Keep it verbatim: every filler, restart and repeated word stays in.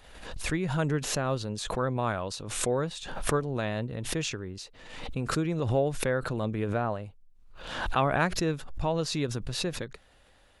three hundred thousand square miles of forest, fertile land, and fisheries, including the whole fair Columbia Valley. Our active policy of the Pacific